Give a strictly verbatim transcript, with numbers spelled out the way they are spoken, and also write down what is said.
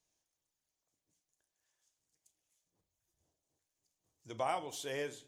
The Bible says